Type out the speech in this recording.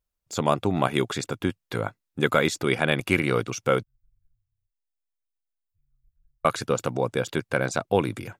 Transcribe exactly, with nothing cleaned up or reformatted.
katsomaan tummahiuksista tyttöä, joka istui hänen kirjoituspöytään. kaksitoistavuotias tyttärensä Olivia.